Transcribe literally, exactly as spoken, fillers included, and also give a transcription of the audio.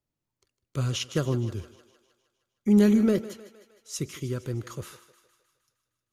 Page quarante-deux. « Une allumette !» s'écria Pencroff.